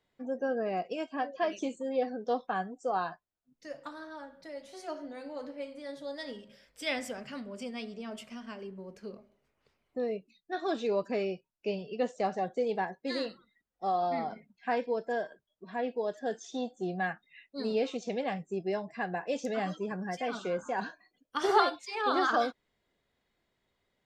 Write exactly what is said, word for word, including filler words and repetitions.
这个的耶，因为它它其实也很多反转。对啊，对，确实有很多人给我推荐说，那你既然喜欢看魔戒，那一定要去看哈利波特。对，那或许我可以给你一个小小建议吧，毕竟呃，嗯哈利波特哈利波特七集嘛，你嗯，也许前面两集不用看吧，因为前面两集他们还在这样啊学校，啊，对，这样啊，你就从